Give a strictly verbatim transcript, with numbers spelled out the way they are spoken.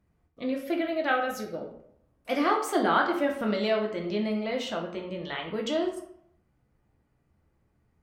and you're figuring it out as you go. It helps a lot if you're familiar with Indian English or with Indian languages.